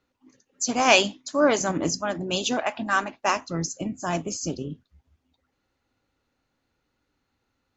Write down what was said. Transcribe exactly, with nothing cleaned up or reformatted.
Today, tourism is one of the major economic factors inside the city.